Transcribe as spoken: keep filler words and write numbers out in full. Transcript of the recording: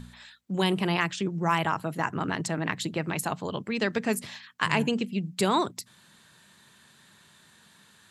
when can I actually ride off of that momentum and actually give myself a little breather? Because yeah. I think if you don't